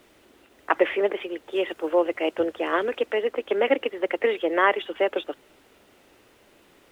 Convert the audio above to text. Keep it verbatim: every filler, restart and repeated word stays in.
Απευθύνεται σε ηλικίες από δώδεκα ετών και άνω και παίζεται και μέχρι και τις δεκατρείς Γενάρη στο θέατρο στα